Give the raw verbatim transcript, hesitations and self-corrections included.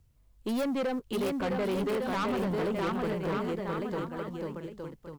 இயந்திரம் இதை கண்டறிந்து தாமதங்களை ஏற்படுத்தும்.